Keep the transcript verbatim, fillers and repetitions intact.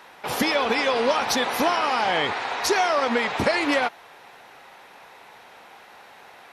Field, he'll watch it fly. Jeremy Pena.